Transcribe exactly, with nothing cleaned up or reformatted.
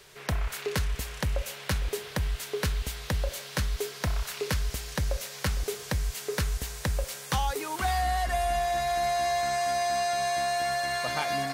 Are you ready?